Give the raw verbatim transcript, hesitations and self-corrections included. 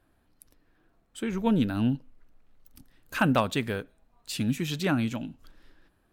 所以如果你能看到这个情绪是这样一种